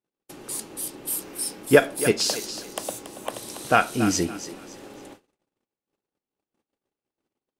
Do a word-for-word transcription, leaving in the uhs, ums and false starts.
Yep, yep it's, it's that easy. That easy.